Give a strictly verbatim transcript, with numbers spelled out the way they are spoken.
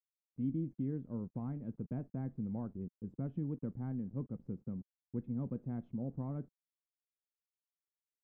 D B's gears are refined as the best bags in the market, especially with their patented hookup system, which can help attach small products